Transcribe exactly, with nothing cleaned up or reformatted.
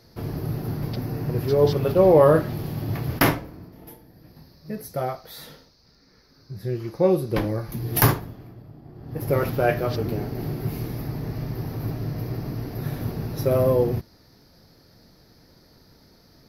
And if you open the door, it stops. As soon as you close the door, it starts back up again. So